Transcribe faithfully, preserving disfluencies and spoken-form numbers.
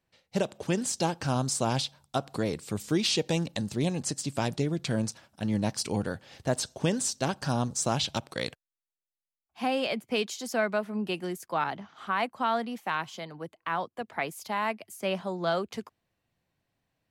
Hit up quince.com slash upgrade for free shipping and three sixty-five day returns on your next order. That's quince.com slash upgrade. Hey, it's Paige DeSorbo from Giggly Squad. High quality fashion without the price tag. Say hello to